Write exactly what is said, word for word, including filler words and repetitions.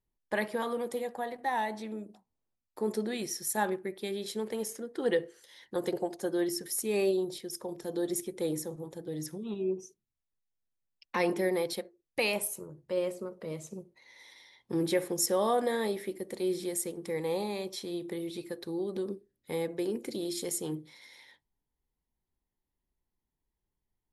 para que o aluno tenha qualidade com tudo isso, sabe? Porque a gente não tem estrutura, não tem computadores suficientes, os computadores que tem são computadores ruins, a internet é péssima, péssima, péssima. Um dia funciona e fica três dias sem internet e prejudica tudo. É bem triste, assim.